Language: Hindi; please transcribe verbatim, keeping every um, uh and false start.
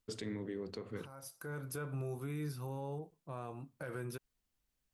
इंटरेस्टिंग मूवी हो तो फिर। खासकर जब मूवीज हो एवेंजर